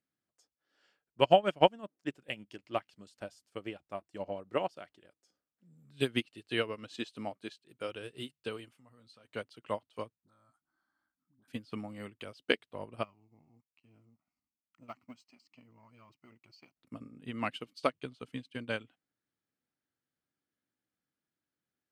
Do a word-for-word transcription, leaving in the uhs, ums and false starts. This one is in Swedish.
Vad har vi, har vi något litet enkelt laxmustest för att veta att jag har bra säkerhet? Det är viktigt att jobba med systematiskt i både I T och informationssäkerhet såklart, för att eh, det finns så många olika aspekter av det här. Och eh, laxmustest kan ju vara, göras på olika sätt. Men i Microsoft-stacken så finns det ju en del